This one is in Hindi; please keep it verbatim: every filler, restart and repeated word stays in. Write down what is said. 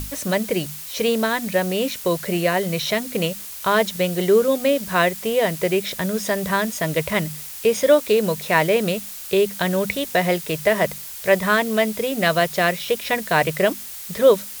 मंत्री श्रीमान रमेश पोखरियाल निशंक ने आज बेंगलुरु में भारतीय अंतरिक्ष अनुसंधान संगठन, इसरो के मुख्यालय में एक अनूठी पहल के तहत प्रधानमंत्री नवाचार शिक्षण कार्यक्रम, ध्रुव